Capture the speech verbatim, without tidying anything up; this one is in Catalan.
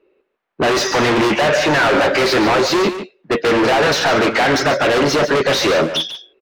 La disponibilitat final d'aquest emoji dependrà dels fabricants d'aparells i aplicacions.